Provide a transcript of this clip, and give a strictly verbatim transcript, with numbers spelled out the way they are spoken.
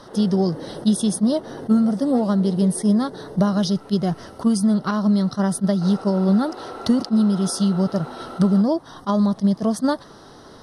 дейді ол. Есесіне өмірдің оған берген сыйына баға жетпейді. Көзінің ағы мен қарасында екі ұлынан төрт немере сүйіп отыр. Бүгін ол Алматы метросына